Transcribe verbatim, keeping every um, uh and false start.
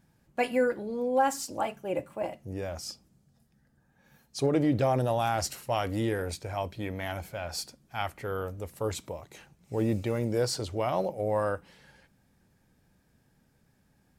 but you're less likely to quit. Yes. So what have you done in the last five years to help you manifest after the first book? Were you doing this as well, or?